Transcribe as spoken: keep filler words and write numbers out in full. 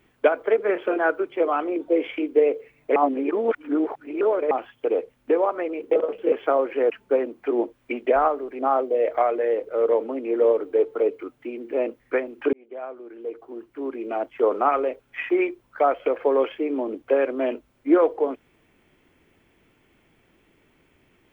Dar trebuie să ne aducem aminte și de lucrurile noastre, de oamenii care s-au jertfit pentru idealurile ale românilor de pretutindeni, pentru idealurile culturii naționale și, ca să folosim un termen, eu consider